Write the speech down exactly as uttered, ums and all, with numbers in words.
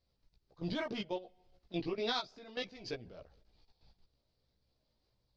Computer people, including us, didn't make things any better.